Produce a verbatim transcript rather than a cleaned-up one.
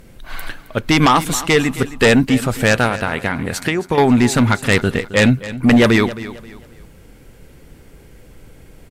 Og det er meget forskelligt, hvordan de forfattere, der er i gang med at skrive bogen, ligesom har grebet det an. Men jeg vil jo